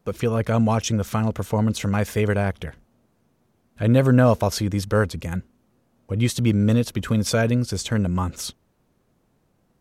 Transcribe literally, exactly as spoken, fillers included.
but feel like I'm watching the final performance from my favorite actor. I never know if I'll see these birds again. What used to be minutes between sightings has turned to months.